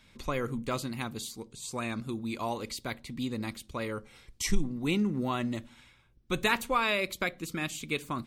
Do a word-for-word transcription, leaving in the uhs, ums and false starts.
player who doesn't have a sl- slam who we all expect to be the next player to win one. But that's why I expect this match to get fun.